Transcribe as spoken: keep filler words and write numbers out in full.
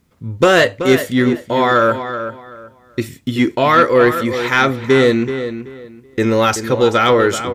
But, but if you if are, are if you are or if you have been in the last couple of hours